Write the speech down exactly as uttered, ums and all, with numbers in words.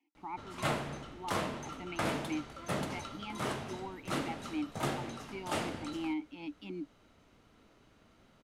property life of the management, the hands of your investment are still with the hand in, in